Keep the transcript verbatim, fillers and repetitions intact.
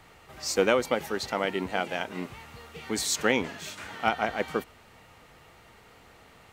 So that was my first time I didn't have that, and it was strange. I, I, I prefer